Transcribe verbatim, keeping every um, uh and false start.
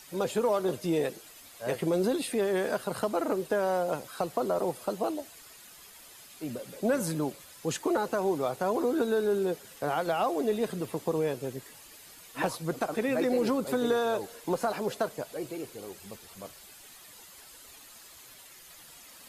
مشروع الاغتيال يا اخي ما نزلش في اخر خبر نتاع خلف الله رؤوف خلف الله نزلوا وشكون عطاه له؟ عطاه له العاون اللي يخدم في القرويات هذيك حسب التقرير اللي موجود في المصالح المشتركه. اي تاريخ يا رؤوف بالضبط الخبر؟